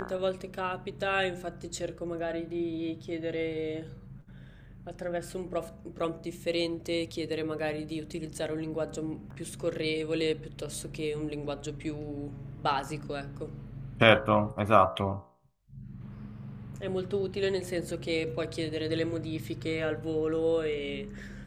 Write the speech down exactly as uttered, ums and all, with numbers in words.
Tante volte capita, infatti cerco magari di chiedere attraverso un prof- un prompt differente, chiedere magari di utilizzare un linguaggio m- più scorrevole piuttosto che un linguaggio più basico, ecco. Certo, esatto. È molto utile nel senso che puoi chiedere delle modifiche al volo e